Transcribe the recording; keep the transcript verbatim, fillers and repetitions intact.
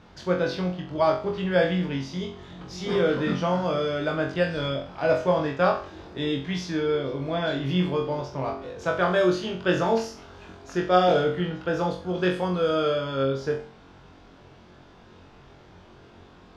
Exploitation qui pourra continuer à vivre ici si euh, des gens euh, la maintiennent euh, à la fois en état et puissent euh, au moins y vivre pendant ce temps-là. Ça permet aussi une présence, c'est pas euh, qu'une présence pour défendre euh, cette